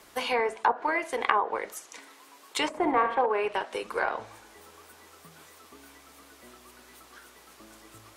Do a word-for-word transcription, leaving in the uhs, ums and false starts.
the hairs upwards and outwards, just the natural way that they grow.